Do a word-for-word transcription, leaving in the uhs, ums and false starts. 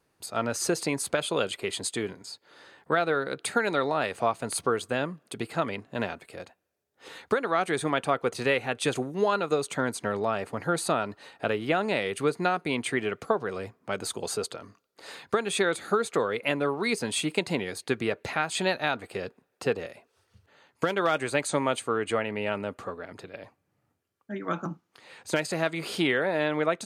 on assisting special education students. Rather, a turn in their life often spurs them to becoming an advocate. Brenda Rogers, whom I talked with today, had just one of those turns in her life when her son, at a young age, was not being treated appropriately by the school system. Brenda shares her story and the reason she continues to be a passionate advocate today. Brenda Rogers, thanks so much for joining me on the program today. Oh, you're welcome. It's nice to have you here, and we'd like to